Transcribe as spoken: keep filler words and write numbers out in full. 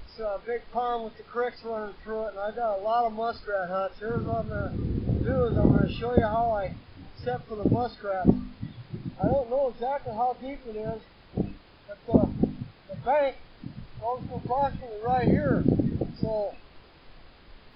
It's a big pond with the creeks running through it, and I got a lot of muskrat hunts. Here's what I'm going to do is I'm going to show you how I set for the muskrat. I don't know exactly how deep it is, but the, the bank goes approximately right here. So